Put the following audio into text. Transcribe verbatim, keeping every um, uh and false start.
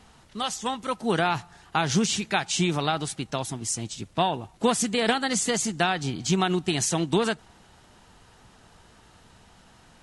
Nós fomos procurar a justificativa lá do Hospital São Vicente de Paula, considerando a necessidade de manutenção dos